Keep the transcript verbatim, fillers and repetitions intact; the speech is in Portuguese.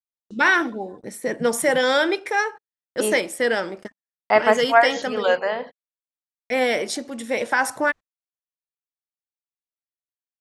Barro? É ce- Não, cerâmica. Eu sei, Isso. cerâmica. É, Mas faz com aí tem argila, também, né? é, tipo de. ve- Faz com